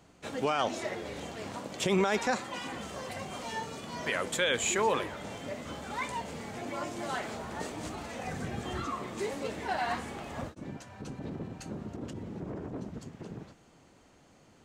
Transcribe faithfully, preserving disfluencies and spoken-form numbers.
Well, Kingmaker? The hauteur, surely.